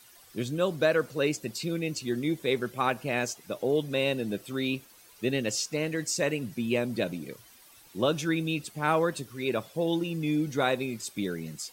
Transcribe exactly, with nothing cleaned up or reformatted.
There's no better place to tune into your new favorite podcast, The Old Man and the Three, than in a standard-setting B M W. Luxury meets power to create a wholly new driving experience.